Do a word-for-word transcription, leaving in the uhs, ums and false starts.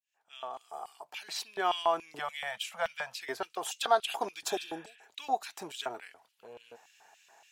어, 팔십 년경에 출간된 책에서는 또 숫자만 조금 늦춰지는데 또 같은 주장을 해요.